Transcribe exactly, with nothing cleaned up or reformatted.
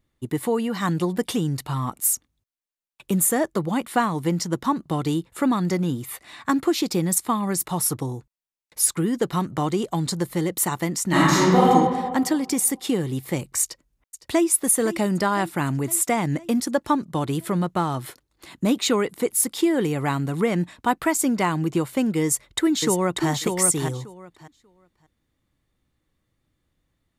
before you handle the cleaned parts. Insert the white valve into the pump body from underneath and push it in as far as possible. Screw the pump body onto the Philips Avent natural bottle until it is securely fixed. Place the silicone diaphragm with stem into the pump body from above. Make sure it fits securely around the rim by pressing down with your fingers to ensure a perfect seal.